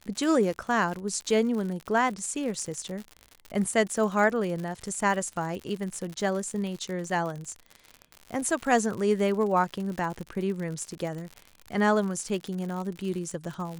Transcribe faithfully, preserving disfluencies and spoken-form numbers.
But Julia Cloud was genuinely glad to see her sister, and said so heartily enough to satisfy even so jealous a nature as Ellen's. And so presently they were walking about the pretty rooms together, and Ellen was taking in all the beauties of the home.